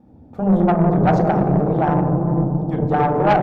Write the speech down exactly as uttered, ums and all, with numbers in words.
พรุ่งนี้มันหยุดราชการหรือยังหยุดยาวด้วย